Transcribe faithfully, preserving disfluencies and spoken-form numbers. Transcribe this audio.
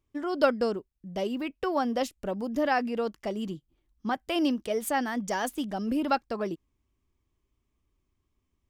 ಎಲ್ರೂ ದೊಡ್ಡೋರು, ದಯ್ವಿಟ್ಟು ಒಂದಷ್ಟ್ ಪ್ರಬುದ್ಧರಾಗಿರೋದ್ ಕಲೀರಿ ಮತ್ತೆ ನಿಮ್ ಕೆಲ್ಸನ ಜಾಸ್ತಿ ಗಂಭೀರ್ವಾಗ್ ತಗೊಳಿ.